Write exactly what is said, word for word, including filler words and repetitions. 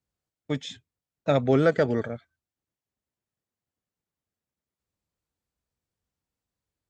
कुछ आ, बोलना क्या बोल रहा